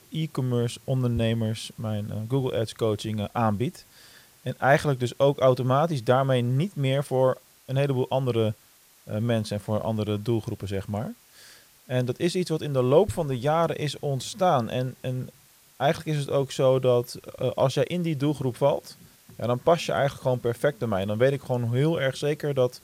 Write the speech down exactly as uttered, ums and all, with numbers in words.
e-commerce ondernemers mijn uh, Google Ads coaching uh, aanbied. En eigenlijk dus ook automatisch daarmee niet meer voor een heleboel andere uh, mensen en voor andere doelgroepen, zeg maar. En dat is iets wat in de loop van de jaren is ontstaan. En, en eigenlijk is het ook zo dat uh, als jij in die doelgroep valt, ja, dan pas je eigenlijk gewoon perfect bij mij. En dan weet ik gewoon heel erg zeker dat